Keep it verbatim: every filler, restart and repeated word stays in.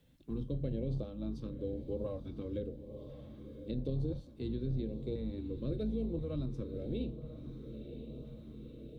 Unos compañeros estaban lanzando un borrador de tablero. Entonces ellos decidieron que lo más gracioso del mundo era lanzarlo a mí.